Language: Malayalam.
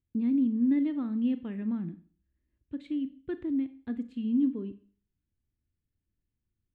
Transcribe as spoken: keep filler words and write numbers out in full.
ഞാൻ ഇന്നലെ വാങ്ങിയ പഴമാണ്, പക്ഷെ ഇപ്പം തന്നെ അത് ചീഞ്ഞുപോയി.